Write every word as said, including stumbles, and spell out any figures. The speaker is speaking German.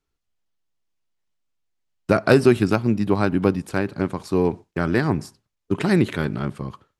Da, all solche Sachen, die du halt über die Zeit einfach so, ja, lernst. So Kleinigkeiten einfach.